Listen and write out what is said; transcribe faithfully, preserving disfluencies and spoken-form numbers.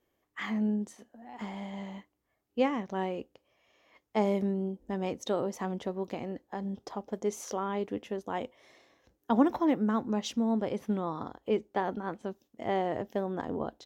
And uh, yeah, like um, my mate's daughter was having trouble getting on top of this slide, which was like, I want to call it Mount Rushmore, but it's not. It that that's a uh, a film that I watched.